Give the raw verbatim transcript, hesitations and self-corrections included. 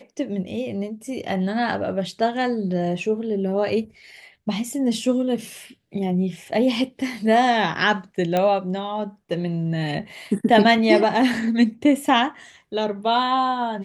تعبت من ايه ان انتي ان انا ابقى بشتغل شغل اللي هو ايه. بحس ان الشغل في يعني في اي حتة ده عبد، اللي هو بنقعد من تمانية بقى من تسعة لأربعة